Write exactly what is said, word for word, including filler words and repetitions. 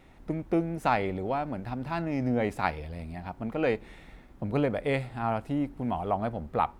ตึงๆใส่หรือว่าเหมือนทำท่าเหนื่อยๆใส่อะไรอย่างเงี้ยครับมันก็เลยผมก็เลยแบบเออเอาที่คุณหมอลองให้ผมปรับ